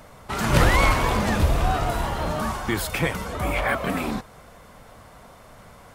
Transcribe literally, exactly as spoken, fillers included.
This can't be happening.